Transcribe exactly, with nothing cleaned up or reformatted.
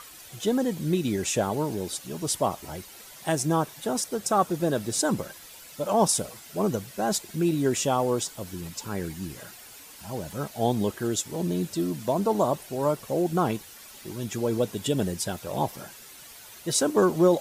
Geminid Meteor Shower will steal the spotlight as not just the top event of December, but also one of the best meteor showers of the entire year. However, onlookers will need to bundle up for a cold night to enjoy what the Geminids have to offer. December will